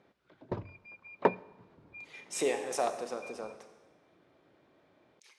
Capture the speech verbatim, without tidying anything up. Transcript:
Sì, esatto, esatto, esatto.